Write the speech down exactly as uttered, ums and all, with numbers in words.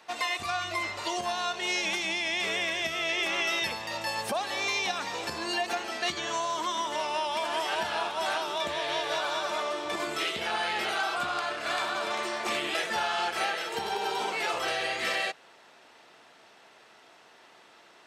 Me cantó a mí, Folía le canté yo.